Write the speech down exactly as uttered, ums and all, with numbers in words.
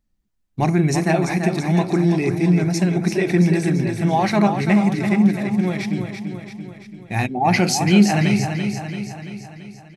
مارفل ميزتها قوي حته ان هم كل فيلم مثلا ممكن تلاقي فيلم نزل من ألفين وعشرة بيمهد لفيلم في ألفين وعشرين، يعني من 10 سنين انا مهد.